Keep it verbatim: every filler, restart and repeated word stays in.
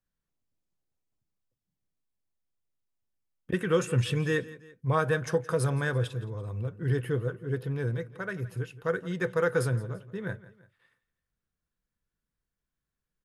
Peki dostum, şimdi madem çok kazanmaya başladı bu adamlar, üretiyorlar. Üretim ne demek? Para getirir. Para, iyi de para kazanıyorlar, değil mi?